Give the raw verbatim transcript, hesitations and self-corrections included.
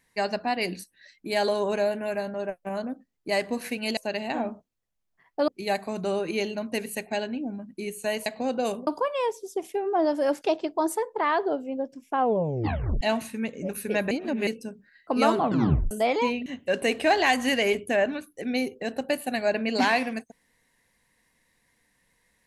pegar os aparelhos. E ela orando, orando, orando. E aí, por fim, ele é a história real. Eu não, E acordou, e ele não teve sequela nenhuma. Isso aí se acordou. não conheço esse filme, mas eu eu fiquei aqui concentrado ouvindo tu falando. É um filme, e o filme é bem bonito. Como E é o eu, nome dele? sim, eu tenho que olhar direito. Eu, não- me- eu tô pensando agora, Milagre, mas